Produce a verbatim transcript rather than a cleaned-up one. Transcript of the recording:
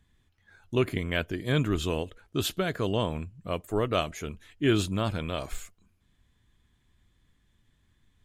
Looking at the end result, the spec alone, up for adoption, is not enough.